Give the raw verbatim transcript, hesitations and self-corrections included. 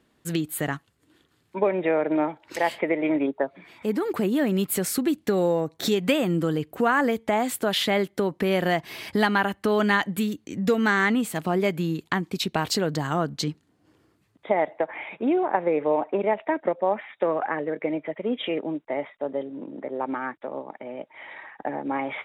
Svizzera. Buongiorno, grazie dell'invito. E dunque io inizio subito chiedendole quale testo ha scelto per la maratona di domani, se ha voglia di anticiparcelo già oggi. Certo, io avevo in realtà proposto alle organizzatrici un testo del, dell'amato e eh, maestro